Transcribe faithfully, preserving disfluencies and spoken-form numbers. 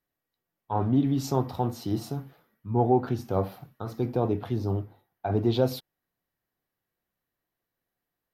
En mille huit cent trente-six, Moreau-Christophe, inspecteur des prisons, avait déjà